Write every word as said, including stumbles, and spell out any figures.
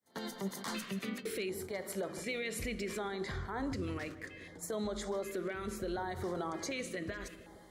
Face gets luxuriously designed, and like so much wealth surrounds the life of an artist, and that's